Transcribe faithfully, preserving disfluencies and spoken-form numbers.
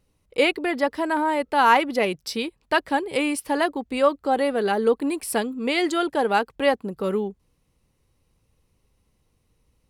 एक बेर जखन अहाँ एतय आबि जाइत छी तखन एहि स्थलक उपयोग करयवला लोकनिक सङ्ग मेल जोल करबाक प्रयत्न करू।